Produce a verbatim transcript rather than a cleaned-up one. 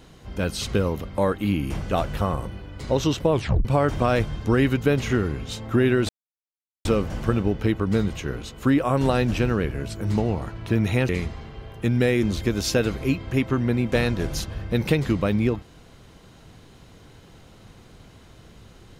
That's spelled R E dot com. Also sponsored in part by Brave Adventures, creators of printable paper miniatures, free online generators, and more to enhance the game. In May, get a set of eight paper mini bandits and Kenku by Neil